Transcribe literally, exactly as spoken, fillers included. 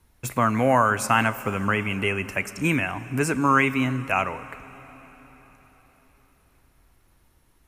To learn more or sign up for the Moravian Daily Text email, visit moravian dot org.